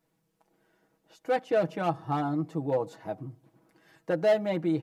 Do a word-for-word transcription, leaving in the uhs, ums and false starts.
Stretch out your hand towards heaven, that there may be